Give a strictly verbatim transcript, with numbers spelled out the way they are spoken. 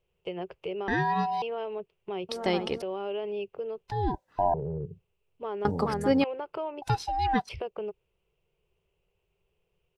ってなくて、まあ、にはも、まあ、行きたいけど、アウラに行くのと、まあ、なんか普通にお腹を満たしに近くの